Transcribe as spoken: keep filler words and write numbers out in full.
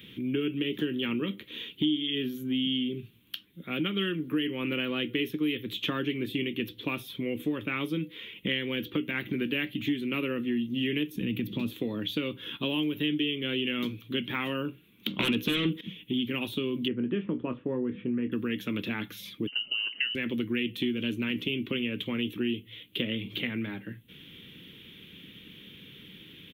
Node Maker Nyanruk. He is the another great one that I like. Basically, if it's charging, this unit gets plus four thousand, and when it's put back into the deck, you choose another of your units, and it gets plus four. So along with him being a, you know, good power on its own, you can also give an additional plus four, which can make or break some attacks. With, for example, the grade two that has nineteen, putting it at twenty-three K can matter.